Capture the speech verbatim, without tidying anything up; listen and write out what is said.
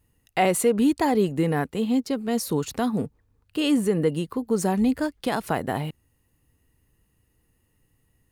ایسے بھی تاریک دن آتے ہیں جب میں سوچتا ہوں کہ اس زندگی کو گزارنے کا کیا فائدہ ہے۔